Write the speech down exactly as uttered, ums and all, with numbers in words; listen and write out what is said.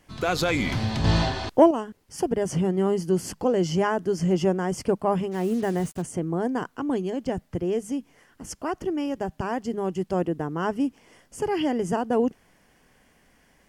Itajaí. Olá! Sobre as reuniões dos colegiados regionais que ocorrem ainda nesta semana, amanhã, dia treze, às quatro e meia da tarde, no auditório da M A V, será realizada a última